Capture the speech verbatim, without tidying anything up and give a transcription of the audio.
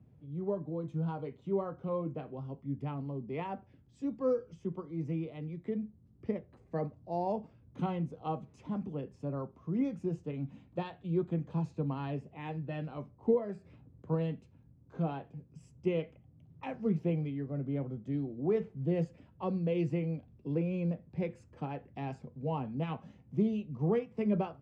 you are going to have a Q R code that will help you download the app. Super, super easy, and you can pick from all kinds of templates that are pre-existing that you can customize, and then of course print, cut, stick, everything that you're going to be able to do with this amazing Lean PixCut S one. Now, the great thing about